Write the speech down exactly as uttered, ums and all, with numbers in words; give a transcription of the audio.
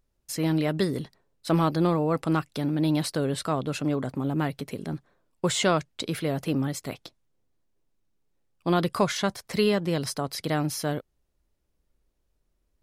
senliga bil som hade några år på nacken men inga större skador som gjorde att man lade märke till den och kört i flera timmar i sträck. Hon hade korsat tre delstatsgränser